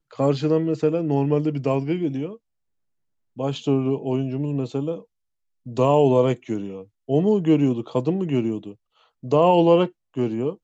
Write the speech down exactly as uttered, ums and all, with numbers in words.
Karşıdan mesela normalde bir dalga geliyor. Başrolü oyuncumuz mesela dağ olarak görüyor. O mu görüyordu, kadın mı görüyordu? Dağ olarak görüyor.